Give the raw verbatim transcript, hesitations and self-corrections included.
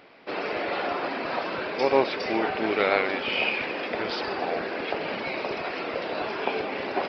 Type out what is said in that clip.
Foros Culturais de São Paulo.